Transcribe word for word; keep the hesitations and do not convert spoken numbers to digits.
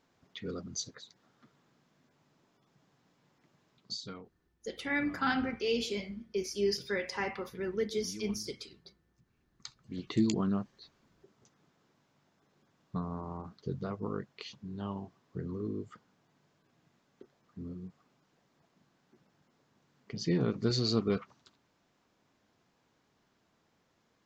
two eleven six. So the term congregation is used for a type of religious institute. V two, why not? Uh, did that work? No. Remove. Remove. You can see that this is a bit